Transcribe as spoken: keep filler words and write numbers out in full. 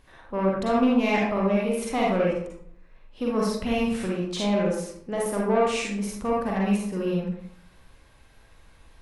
or domineer over his favorite. He was painfully jealous lest a word should be spoken amiss to him.